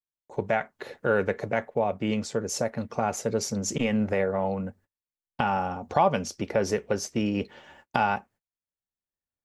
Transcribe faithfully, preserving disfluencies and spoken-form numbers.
Quebec or the Quebecois being sort of second-class citizens in their own uh, province, because it was the uh,